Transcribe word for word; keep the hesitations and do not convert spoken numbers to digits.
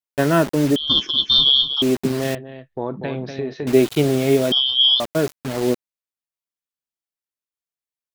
है ना तुम मैंने बहुत टाइम से इसे देखी नहीं है ये वाली वापस मैं वो